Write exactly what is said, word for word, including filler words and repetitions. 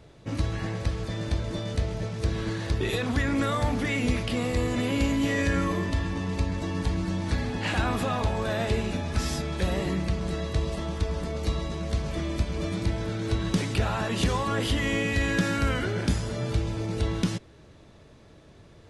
And with no beginning, you have always been. God, you're here.